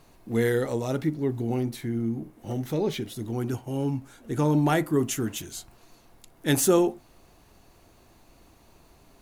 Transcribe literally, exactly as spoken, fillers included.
where a lot of people are going to home fellowships. They're going to home, they call them micro churches. And so